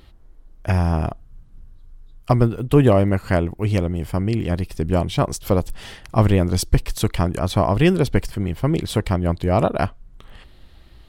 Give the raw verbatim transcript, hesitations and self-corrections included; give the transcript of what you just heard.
eh, ja, men då gör jag mig själv och hela min familj en riktig björntjänst, för att av ren respekt så kan alltså av ren respekt för min familj så kan jag inte göra det.